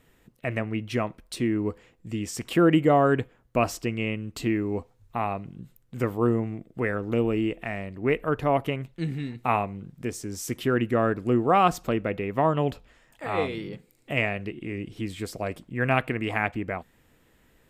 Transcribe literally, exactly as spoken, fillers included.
And then we jump to the security guard busting into um, the room where Lily and Whit are talking. Mm-hmm. Um, this is security guard Lou Ross, played by Dave Arnold. Hey. Um, and he's just like, you're not going to be happy about